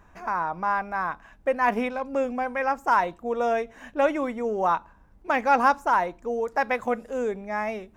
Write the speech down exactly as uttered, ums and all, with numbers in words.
ถามมันอ่ะเป็นอาทิตย์แล้วมึงมันไม่รับสายกูเลยแล้วอยู่ๆอ่ะมันก็รับสายกูแต่เป็นคนอื่นไง